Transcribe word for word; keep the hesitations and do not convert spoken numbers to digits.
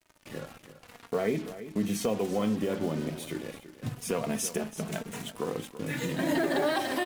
Right? We just saw the one dead one yesterday. So, and I stepped on it, which is gross. But, you know.